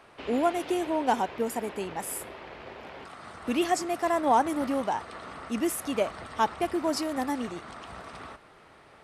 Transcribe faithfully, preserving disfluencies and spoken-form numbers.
大雨警報が発表されています。降り始めからの雨の量は指宿ではっぴゃくごじゅうななミリ、